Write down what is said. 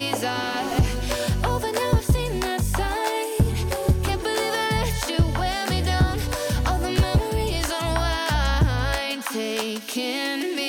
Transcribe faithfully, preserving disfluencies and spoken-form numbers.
Over now I've seen that side. Can't believe I let you wear me down. All the memories unwind, taking me